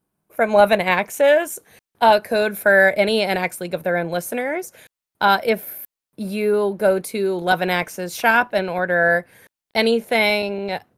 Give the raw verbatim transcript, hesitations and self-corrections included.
from Love and Axis, uh, code for any N X League of Their Own listeners. Uh, if you go to Love and Axis shop and order anything